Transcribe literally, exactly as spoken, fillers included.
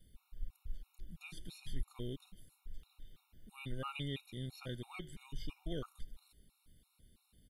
This specific code, when running it inside the web view, should work.